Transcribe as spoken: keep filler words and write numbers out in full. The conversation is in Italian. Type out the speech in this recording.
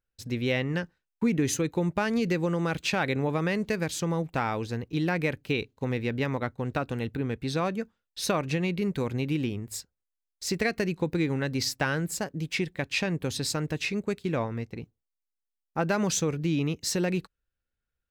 di Vienna, Guido e i suoi compagni devono marciare nuovamente verso Mauthausen, il lager che, come vi abbiamo raccontato nel primo episodio, sorge nei dintorni di Linz. Si tratta di coprire una distanza di circa centosessantacinque chilometri. Adamo Sordini se la ricorda